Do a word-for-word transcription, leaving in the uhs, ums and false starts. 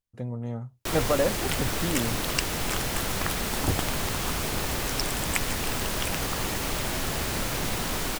No tengo ni idea. Me parece que sí.